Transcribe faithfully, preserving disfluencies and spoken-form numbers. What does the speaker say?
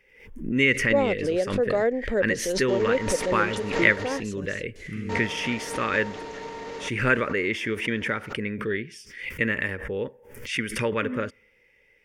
near ten Broadly, years or something, and, and it still like inspires me every classes. single day, because mm. she started she heard about the issue of human trafficking in Greece in an airport. She was told by the person